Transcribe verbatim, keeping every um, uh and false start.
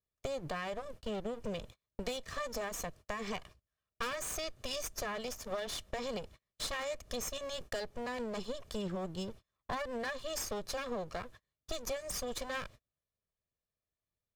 दायरों के रूप में देखा जा सकता है। आज से तीस चालीस वर्ष पहले शायद किसी ने कल्पना नहीं की होगी और न ही सोचा होगा कि जन सूचना